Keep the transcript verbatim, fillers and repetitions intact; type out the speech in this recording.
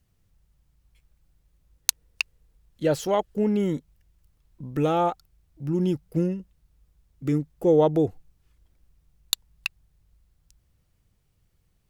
Yasua kuni bla bluni kun ben ko wabo.